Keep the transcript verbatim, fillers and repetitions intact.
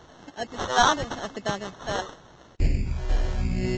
at the start of the garden.